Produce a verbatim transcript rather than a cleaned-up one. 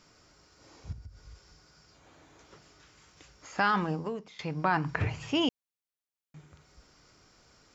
самый лучший банк россии